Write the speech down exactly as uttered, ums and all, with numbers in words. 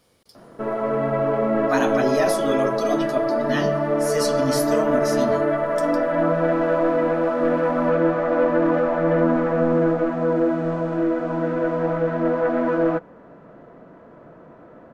Para paliar su dolor crónico abdominal, se suministró morfina.